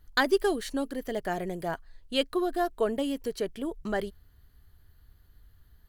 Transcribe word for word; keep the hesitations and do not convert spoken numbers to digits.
అధిక ఉష్ణోగ్రతల కారణంగా ఎక్కువగా కొండ ఎత్తు చెట్లు మరియు